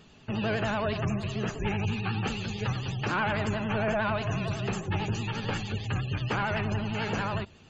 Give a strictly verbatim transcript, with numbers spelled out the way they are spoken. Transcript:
Remember how it used to be. I remember how it used to be. I remember how it